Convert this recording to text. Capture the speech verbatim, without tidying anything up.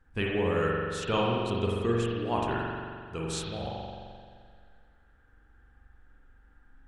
They were stones of the first water, though small.